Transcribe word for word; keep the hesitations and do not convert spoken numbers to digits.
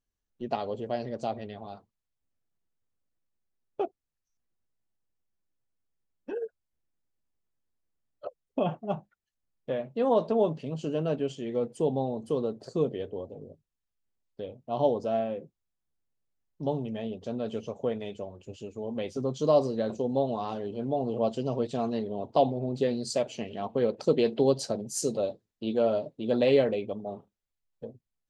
你打过去发现是个诈骗电话。对，因为我对我平时真的就是一个做梦做的特别多的人。对，然后我在梦里面也真的就是会那种，就是说每次都知道自己在做梦啊，有些梦的话真的会像那种《盗梦空间》Inception 一样，会有特别多层次的一个一个 layer 的一个梦。对，